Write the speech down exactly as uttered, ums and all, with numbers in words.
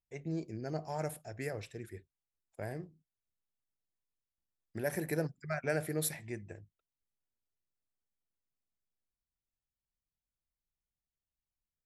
ادني ان انا اعرف ابيع واشتري فيها. فاهم؟ من الاخر كده المجتمع اللي انا فيه ناصح جدا.